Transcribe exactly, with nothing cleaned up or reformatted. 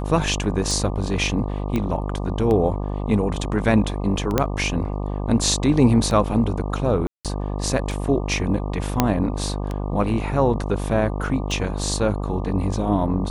Flushed with this supposition, he locked the door in order to prevent interruption, and stealing himself under the clothes, set fortune at defiance, while he held the fair creature circled in his arms.